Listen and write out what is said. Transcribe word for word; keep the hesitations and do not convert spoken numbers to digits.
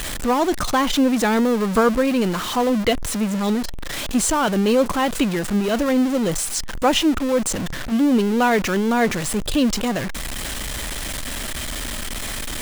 Through all the clashing of his armor reverberating in the hollow depths of his helmet, he saw the mail-clad figure from the other end of the lists, rushing towards him, looming larger and larger as they came together.